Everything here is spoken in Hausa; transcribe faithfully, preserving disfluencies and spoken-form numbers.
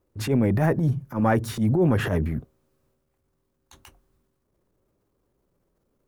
ce mai daɗi a maki goma sha biyu.